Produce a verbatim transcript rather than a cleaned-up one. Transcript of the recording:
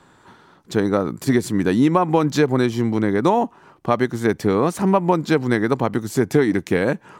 저희가 드리겠습니다. 이만 번째 보내주신 분에게도 바비큐 세트, 삼만 번째 분에게도 바비큐 세트 이렇게